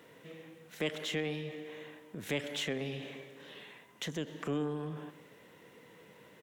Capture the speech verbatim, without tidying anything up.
Victory, victory to the groom.